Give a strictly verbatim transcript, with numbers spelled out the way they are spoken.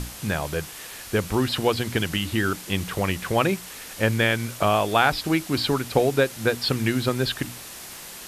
now that, that Bruce wasn't going to be here in twenty twenty. And then uh, last week was sort of told that, that some news on this could